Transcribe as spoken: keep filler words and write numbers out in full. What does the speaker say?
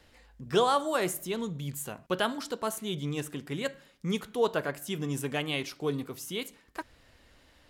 Головой о стену биться, потому что последние несколько лет никто так активно не загоняет школьников в сеть, как